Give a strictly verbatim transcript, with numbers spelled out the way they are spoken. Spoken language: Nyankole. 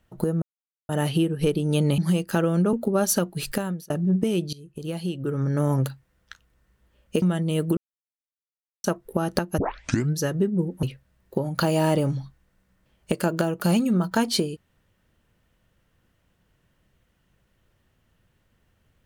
gw'emara haihi eri nyine muheekarondo okubaasa kuhika aha mizabibu egi eri ahaiguru munonga ekaguma neeguruka kukwata akazabibu kwonka yaremwa ekagarukaho enyuma kakye